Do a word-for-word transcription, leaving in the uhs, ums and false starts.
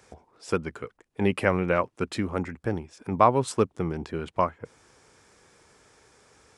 said the cook, and he counted out the two hundred pennies, and Babo slipped them into his pocket.